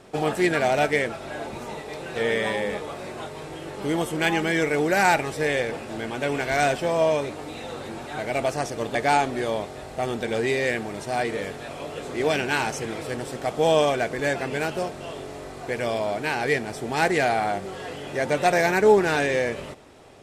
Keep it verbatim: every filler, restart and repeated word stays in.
Un buen fin de, la verdad que eh, tuvimos un año medio irregular, no sé, me mandaron una cagada yo, la carrera pasada se cortó a cambio, estando entre los diez en Buenos Aires, y bueno, nada, se nos, se nos escapó la pelea del campeonato, pero nada, bien, a sumar y a, y a tratar de ganar una, de,